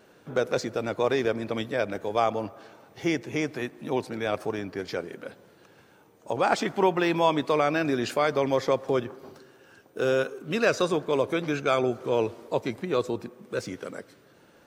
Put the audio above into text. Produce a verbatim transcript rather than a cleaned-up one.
Többet veszítenek a réven, mint amit nyernek a vámon, hét-nyolc milliárd forintért cserébe. A másik probléma, ami talán ennél is fájdalmasabb, hogy mi lesz azokkal a könyvvizsgálókkal, akik piacot veszítenek.